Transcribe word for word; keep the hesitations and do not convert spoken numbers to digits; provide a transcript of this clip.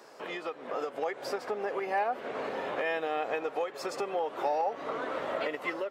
We use a, the VoIP system that we have, and uh, and the VoIP system will call, and if you look